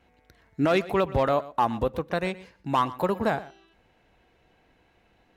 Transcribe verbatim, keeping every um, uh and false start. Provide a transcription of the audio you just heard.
ନଈକୂଳ ବଡ଼ ଆମ୍ବ ତୋଟାରେ ମାଙ୍କଡ଼ଗୁଡ଼ା